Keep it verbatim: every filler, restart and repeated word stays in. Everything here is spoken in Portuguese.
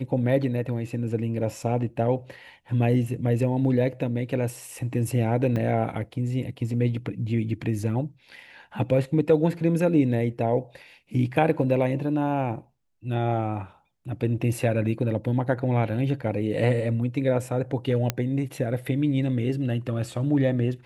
comédia, né? Tem umas cenas ali engraçadas e tal, mas, mas é uma mulher que também que ela é sentenciada, né, a, a quinze, a quinze meses de, pri- de, de prisão, após cometer alguns crimes ali, né, e tal. E, cara, quando ela entra na, na, na penitenciária ali, quando ela põe o macacão laranja, cara, e é, é muito engraçado porque é uma penitenciária feminina mesmo, né? Então é só mulher mesmo.